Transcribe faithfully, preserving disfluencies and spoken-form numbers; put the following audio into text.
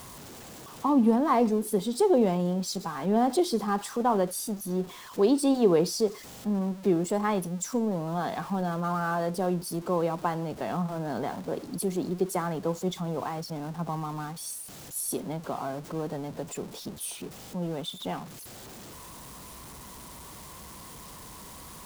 哦，原来如此，是这个原因是吧？原来这是他出道的契机。我一直以为是，嗯，比如说他已经出名了，然后呢，妈妈的教育机构要办那个，然后呢，两个就是一个家里都非常有爱心，然后他帮妈妈写那个儿歌的那个主题曲，我以为是这样子。